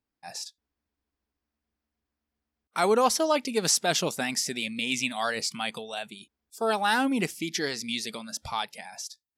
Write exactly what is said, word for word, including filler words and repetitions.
I would also like to give a special thanks to the amazing artist Michael Levy for allowing me to feature his music on this podcast.